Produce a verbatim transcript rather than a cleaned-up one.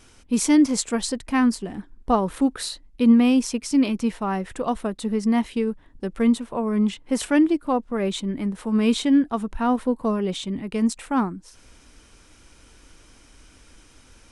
He sent his trusted counselor, Paul Fuchs, in May sixteen eighty-five to offer to his nephew, the Prince of Orange, his friendly cooperation in the formation of a powerful coalition against France.